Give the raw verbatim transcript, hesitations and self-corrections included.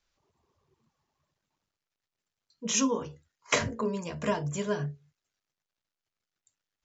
джой как у меня брат дела